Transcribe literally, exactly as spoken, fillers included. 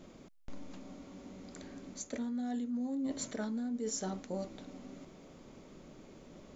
страна лимония страна без забот